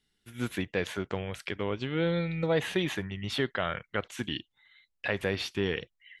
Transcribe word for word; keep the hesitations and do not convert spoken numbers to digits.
ずつ行ったりすると思うんですけど、自分の場合スイスににしゅうかんがっつり滞在して、